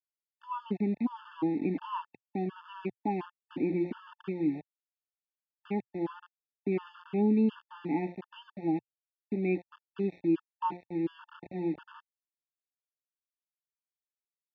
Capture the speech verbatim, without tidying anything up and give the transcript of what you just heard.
in from the fact it is serious. Therefore, there is no need on our part to make excuses as to the